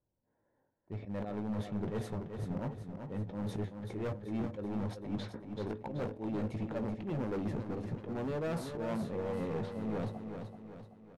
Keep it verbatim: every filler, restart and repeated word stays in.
de generar algunos ingresos, ¿no? Entonces quería pedirte algunos tips de cómo puedo identificar, tú mismo lo dices, las criptomonedas son, eh, son las